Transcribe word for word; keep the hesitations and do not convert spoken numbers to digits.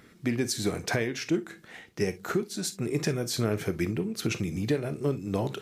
bildet sie so ein Teilstück der kürzesten internationalen Verbindung zwischen den Niederlanden und Nord-